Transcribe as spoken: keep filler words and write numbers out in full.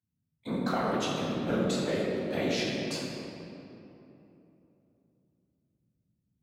Encourage and motivate the patient.